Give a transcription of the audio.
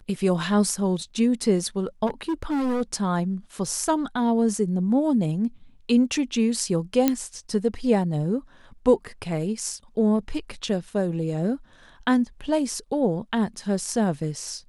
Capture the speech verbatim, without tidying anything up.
If your household duties will occupy your time for some hours in the morning, introduce your guest to the piano, bookcase, or picture folio, and place all at her service.